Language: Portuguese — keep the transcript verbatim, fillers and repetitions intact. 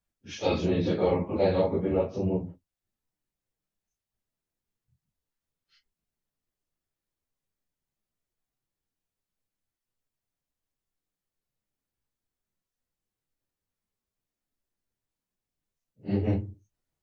os Estados Unidos acabaram por ganhar o campeonato do mundo. Uhum.